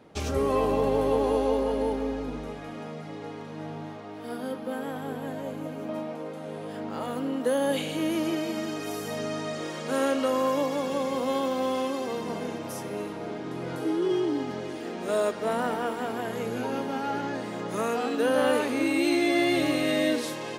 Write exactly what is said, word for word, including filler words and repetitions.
Abide under his